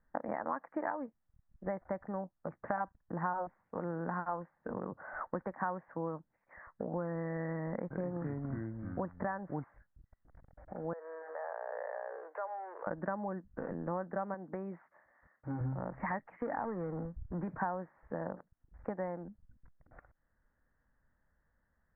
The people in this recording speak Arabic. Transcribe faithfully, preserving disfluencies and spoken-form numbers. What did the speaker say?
يعني انواع كتير قوي زي التكنو والتراب الهاوس والهاوس والتك هاوس و و ايه تاني والترانس والدرام الدرام وال... اللي هو الدرام اند بيز. في حاجات كتير قوي يعني ديب هاوس كده يعني.